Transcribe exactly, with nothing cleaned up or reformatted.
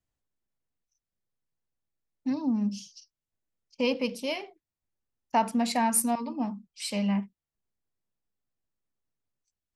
Hmm. Şey peki tatma şansın oldu mu bir şeyler?